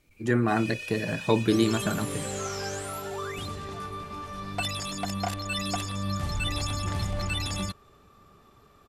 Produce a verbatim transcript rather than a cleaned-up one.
جيم عندك آه، حب ليه مثلا او كده؟